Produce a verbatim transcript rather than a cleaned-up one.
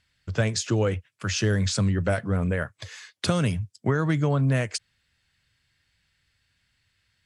Thanks, Joy, for sharing some of your background there. Tony, where are we going next?